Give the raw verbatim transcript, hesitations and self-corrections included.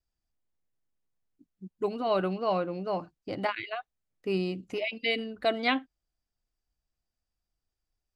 Đúng rồi, đúng rồi, đúng rồi, hiện đại lắm. Thì thì anh nên cân nhắc.